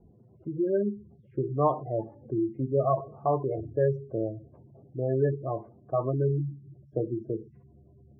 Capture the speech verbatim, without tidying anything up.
Citizens should not have to figure out how to access the myriad of government services.